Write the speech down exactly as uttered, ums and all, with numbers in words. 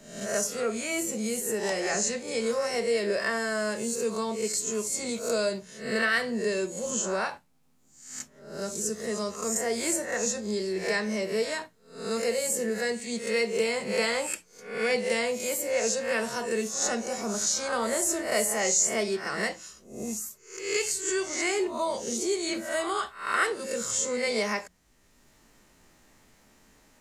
Sûr, ياسر ياسر يعجبني اللي هو هذا لو ان une seconde texture silicone من عند بورجوا. Donc il se présente comme ça. ياسر تعجبني الجام هذايا. Donc هذايا سي لو vingt-huit Red Dank. Red Dank ياسر يعجبني على خاطر الفرشة نتاعهم خشينة اون ان سول باساج ساي تعمل. تكستور جيل بون جديد فريمون عندك الخشونية هكا.